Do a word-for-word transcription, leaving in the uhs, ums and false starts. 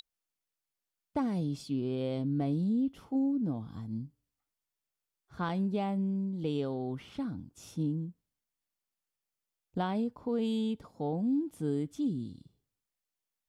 待雪没初暖，寒烟柳上青。来窥童子髻，